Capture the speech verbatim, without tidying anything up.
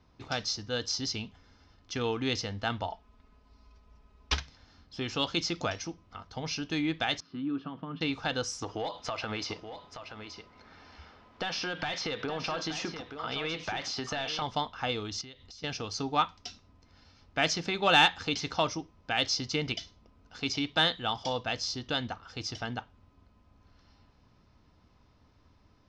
一块棋的棋形就略显单薄。所以说黑棋拐住啊，同时对于白棋右上方这一块的死活造成威胁，造成威胁。但是白棋也不用着急去补啊，因为白棋在上方还有一些先手搜刮。白棋飞过来，黑棋靠住，白棋尖顶，黑棋一扳，然后白棋断打，黑棋反打。